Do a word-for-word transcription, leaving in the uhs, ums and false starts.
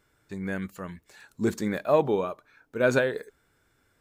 them from lifting the elbow up. But as I